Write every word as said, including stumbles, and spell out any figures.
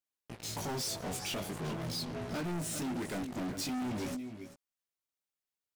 cause of traffic laws. I don't think we can continue with